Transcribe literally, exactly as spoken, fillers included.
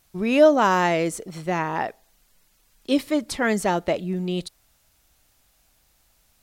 realize that if it turns out that you need